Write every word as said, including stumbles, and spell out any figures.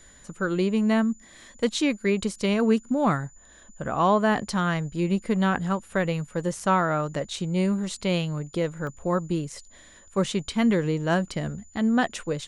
of her leaving them that she agreed to stay a week more. But all that time Beauty could not help fretting for the sorrow that she knew her staying would give her poor Beast, for she tenderly loved him, and much wished